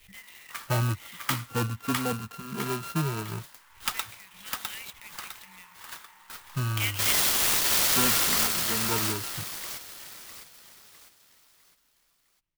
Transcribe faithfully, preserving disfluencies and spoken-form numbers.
Yani editin editin böyle bir şey mi oluyor? Hmm. Gönder gelsin.